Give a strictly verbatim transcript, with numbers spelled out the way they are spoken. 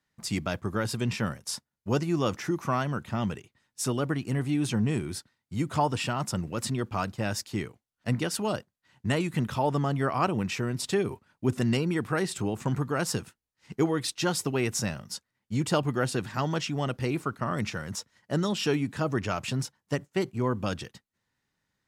To you by Progressive Insurance. Whether you love true crime or comedy, celebrity interviews or news, you call the shots on what's in your podcast queue. And guess what? Now you can call them on your auto insurance too with the Name Your Price tool from Progressive. It works just the way it sounds. You tell Progressive how much you want to pay for car insurance, and they'll show you coverage options that fit your budget.